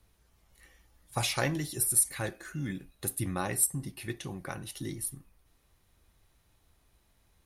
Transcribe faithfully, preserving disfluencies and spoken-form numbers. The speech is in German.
Wahrscheinlich ist es Kalkül, dass die meisten die Quittung gar nicht lesen.